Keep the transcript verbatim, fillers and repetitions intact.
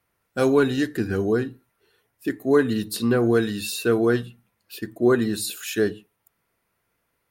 Awal yekk d away, tikwal yettnawal yessaway, tikwal yessefcay.